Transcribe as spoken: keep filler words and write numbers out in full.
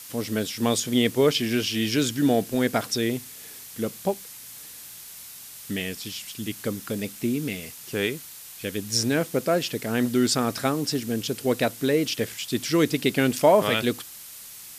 Bon, je me, je m'en souviens pas. J'ai juste, j'ai juste vu mon point partir. Puis là, pop! Mais je l'ai comme connecté, mais... OK. J'avais dix-neuf peut-être. J'étais quand même deux cent trente. Je benchais trois quatre plates. J'ai toujours été quelqu'un de fort. Ouais. Fait que le coup